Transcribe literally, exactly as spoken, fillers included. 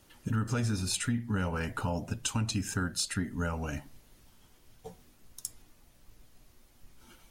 It replaces a street railway called the Twenty-third Street Railway.